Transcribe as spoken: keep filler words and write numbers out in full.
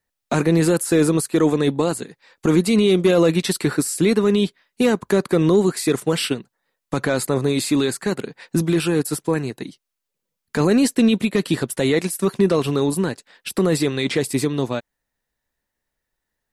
Организация замаскированной базы, проведение биологических исследований и обкатка новых серф-машин, пока основные силы эскадры сближаются с планетой. Колонисты ни при каких обстоятельствах не должны узнать, что наземные части земного